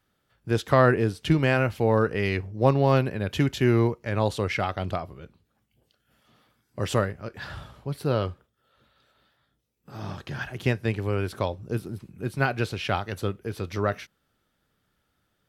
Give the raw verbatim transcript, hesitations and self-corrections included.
This card is two mana for a one one and a two two, and also a shock on top of it. Or sorry, what's the... Oh, God, I can't think of what it's called. It's, it's not just a shock. It's a it's a direction.